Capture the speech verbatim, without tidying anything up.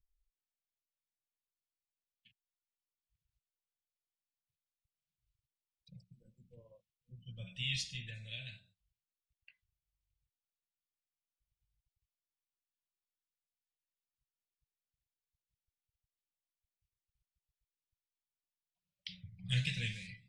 Tipo Lucio Battisti, De André. Anche tra i veri.